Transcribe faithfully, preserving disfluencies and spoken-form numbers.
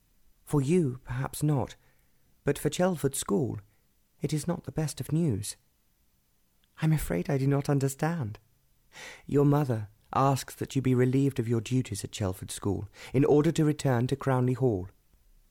For you, perhaps not, but for Chelford School, it is not the best of news. I'm afraid I do not understand. Your mother asks that you be relieved of your duties at Chelford School in order to return to Crownley Hall.